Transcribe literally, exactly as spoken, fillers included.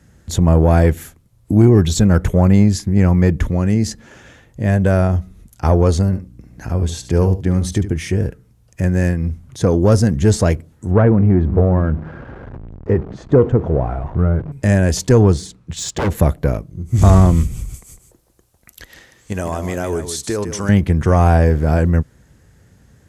So my wife, we were just in our twenties, you know, mid twenties, and uh, I wasn't, I was still doing stupid shit. And then, so it wasn't just like right when he was born, it still took a while. Right. And I still was still fucked up. Um, you know, you know I mean, I, mean, I would, I would still, still drink and drive. I remember